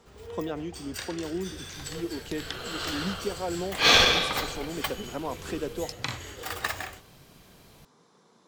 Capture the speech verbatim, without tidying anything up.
Première minute ou le premier round où tu dis ok, littéralement c'est son surnom, mais tu avais vraiment un Predator.